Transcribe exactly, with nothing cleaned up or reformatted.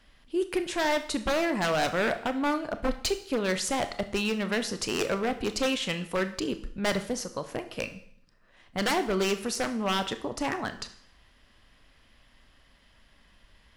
He contrived to bear, however, among a particular set at the university, a reputation for deep metaphysical thinking, and I believe for some logical talent.